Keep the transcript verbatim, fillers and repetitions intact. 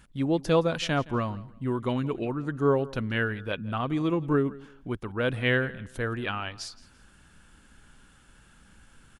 You will tell that chaperone you are going to order the girl to marry that knobby little brute with the red hair and ferrety eyes.